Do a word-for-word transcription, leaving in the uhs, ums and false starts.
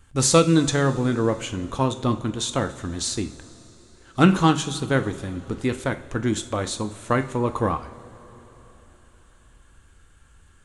The sudden and terrible interruption caused Duncan to start from his seat, unconscious of everything but the effect produced by so frightful a cry.